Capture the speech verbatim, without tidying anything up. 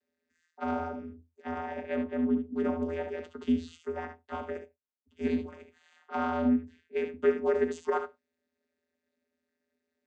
Um, uh, and, and we, we don't really have the expertise for that topic anyway. Um, it, but what it struck